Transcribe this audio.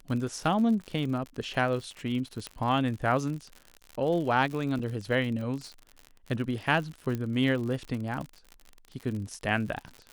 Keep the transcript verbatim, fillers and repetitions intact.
When the salmon came up the shallow streams to spawn in thousands, all waggling under his very nose, and to be had for the mere lifting out, he couldn't stand that.